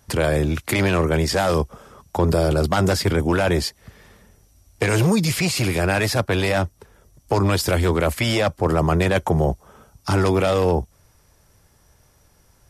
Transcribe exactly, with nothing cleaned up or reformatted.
contra el crimen organizado, contra las bandas irregulares. Pero es muy difícil ganar esa pelea por nuestra geografía, por la manera como han logrado